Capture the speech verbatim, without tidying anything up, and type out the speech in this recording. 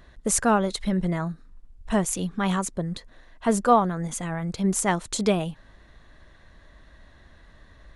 The Scarlet Pimpernel, Percy, my husband, has gone on this errand himself today.